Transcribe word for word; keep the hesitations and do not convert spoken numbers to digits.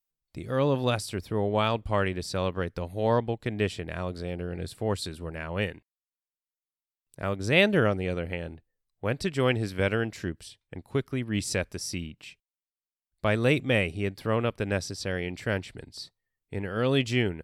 The Earl of Leicester threw a wild party to celebrate the horrible condition Alexander and his forces were now in. Alexander, on the other hand, went to join his veteran troops and quickly reset the siege. By late May, he had thrown up the necessary entrenchments. In early June,